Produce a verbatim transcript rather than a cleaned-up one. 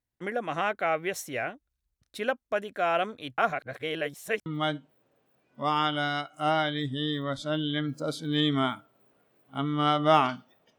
तमिळ्महाकाव्यस्य चिलप्पदिकारम् इतिहासः وعلى آله وسلم تسليما أما بعد